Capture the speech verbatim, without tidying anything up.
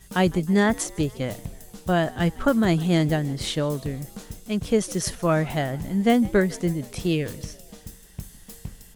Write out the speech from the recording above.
I did not speak it, but I put my hand on his shoulder and kissed his forehead and then burst into tears.